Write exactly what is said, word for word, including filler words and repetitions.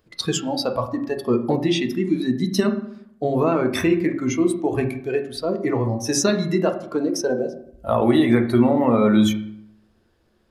Très souvent, ça partait peut-être en déchetterie. Vous vous êtes dit, tiens, on va créer quelque chose pour récupérer tout ça et le revendre. C'est ça l'idée d'Articonnex à la base ? Alors oui, exactement. Euh, le